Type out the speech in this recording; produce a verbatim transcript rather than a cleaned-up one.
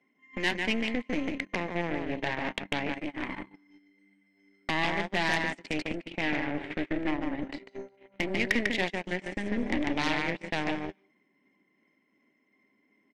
Nothing to think or worry about right now. All of that is taken care of for the moment, and you can just listen and allow yourself